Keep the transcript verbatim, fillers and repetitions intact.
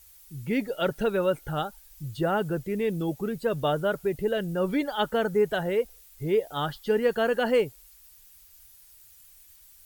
Gig अर्थव्यवस्था ज्या गतीने नोकरीच्या बाजारपेठेला नवीन आकार देत आहे, हे आश्चर्यकारक आहे.